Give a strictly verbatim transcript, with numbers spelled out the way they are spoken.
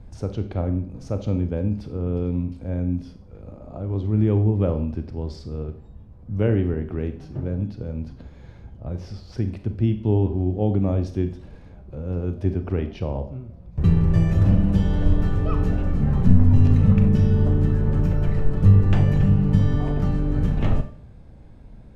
such a kind, such an event, um, and I was really overwhelmed. It was a very, very great event, and I think the people who organized it uh, did a great job.